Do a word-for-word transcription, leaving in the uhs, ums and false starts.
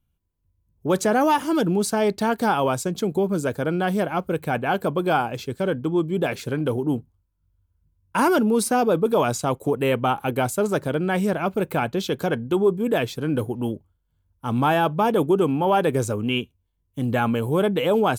Wace rawa Ahmed Musa ya taka a wasan cin kofin zakaran nahiyar Afirka da aka buga a shekarar dubu biyu da ashirin da hudu? Ahmed Musa bai buga wasa ko ɗaya ba a gasar zakaran nahiyar Afirka ta shekarar dubu biyu da ashirin da hudu, amma ya ba da gudunmawa daga zaune, inda mai horar da 'yan wasa